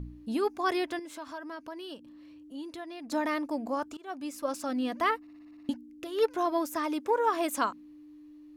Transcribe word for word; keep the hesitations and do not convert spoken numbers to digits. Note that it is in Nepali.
यो पर्यटन सहरमा पनि इन्टरनेट जडानको गति र विश्वसनीयता निकै प्रभावशाली पो रहेछ।